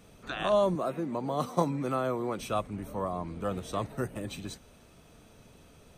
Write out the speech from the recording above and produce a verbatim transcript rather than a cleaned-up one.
that? Um, I think my mom and I, we went shopping before, um, during the summer, and she just